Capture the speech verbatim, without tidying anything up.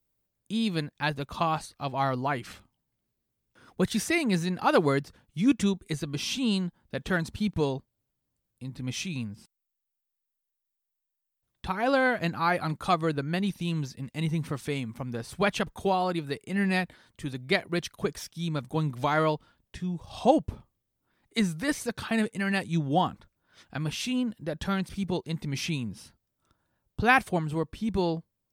even at the cost of our life. What she's saying is, in other words, YouTube is a machine that turns people into machines. Tyler and I uncover the many themes in Anything for Fame, from the sweatshop quality of the internet to the get-rich-quick scheme of going viral to hope. Is this the kind of internet you want? A machine that turns people into machines. Platforms where people